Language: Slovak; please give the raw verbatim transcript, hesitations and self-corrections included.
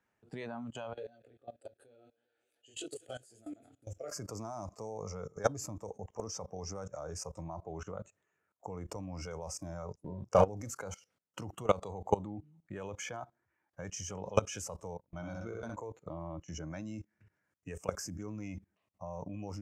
triedam v Java napríklad, tak že čo to v praxi znamená? No v praxi to znamená to, že ja by som to odporúčal používať, aj sa to má používať, kvôli tomu, že vlastne tá logická štruktúra toho kódu je lepšia, hej, čiže lepšie sa to manažuje ten kód, čiže mení, je flexibilný, umožňuje